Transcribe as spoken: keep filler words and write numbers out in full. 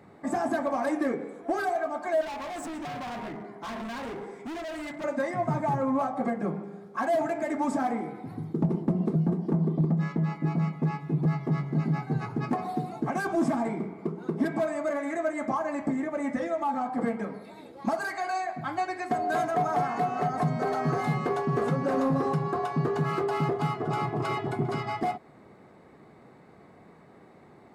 அழைத்து ஊழக மக்கள் எல்லாம் மன செய்தார்கள். அதனால இவரை இப்படி தெய்வமாக உருவாக்க வேண்டும். அதே உடன்கடி பூசாரி அடே பூசாரி இப்பொழுது இவர்கள் இருவரையும் பாடலிப்பு இருவரையும் தெய்வமாக ஆக்க வேண்டும். மதுரை கடை அண்ணனுக்கு சந்தானமா